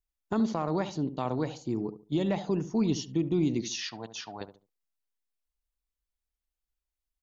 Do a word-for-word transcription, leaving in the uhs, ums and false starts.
Am terwiḥt n terwiḥt-iw, yal aḥulfu yesduduy deg-s cwiṭ cwiṭ.